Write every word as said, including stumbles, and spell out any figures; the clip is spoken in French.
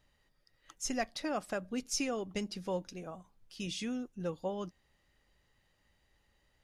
C'est l'acteur Fabrizio Bentivoglio qui joue le rôle.